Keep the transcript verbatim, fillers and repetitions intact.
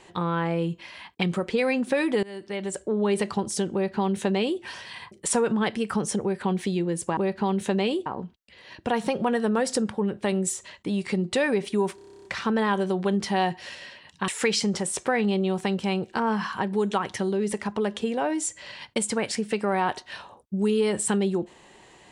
I am preparing food. That is always a constant work on for me. So it might be a constant work on for you as well. Work on for me. But I think one of the most important things that you can do if you're coming out of the winter uh, fresh into spring and you're thinking, ah, oh, I would like to lose a couple of kilos, is to actually figure out where some of your